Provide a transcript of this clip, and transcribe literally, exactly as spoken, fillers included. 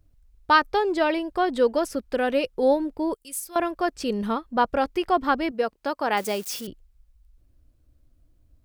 ପାତଞ୍ଜଳିଙ୍କ ଯୋଗସୂତ୍ରରେ ଓମ୍‌କୁ ଈଶ୍ୱରଙ୍କ ଚିହ୍ନ ବା ପ୍ରତୀକ ଭାବେ ବ୍ୟକ୍ତ କରାଯାଇଛି ।